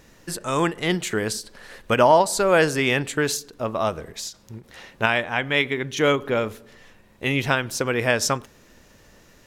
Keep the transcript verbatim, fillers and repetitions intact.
his own interest, but also as the interest of others. Now, I, I make a joke of anytime somebody has something